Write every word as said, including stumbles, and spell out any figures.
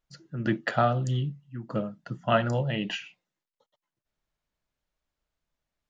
in the Kali Yuga, the final age.